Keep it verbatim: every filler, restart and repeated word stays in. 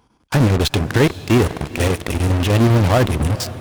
I noticed a great deal of gaiety and genuine heartiness